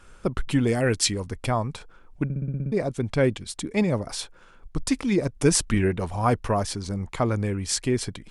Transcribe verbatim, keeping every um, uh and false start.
The peculiarity of the count would be advantageous to any of us, particularly at this period of high prices and culinary scarcity.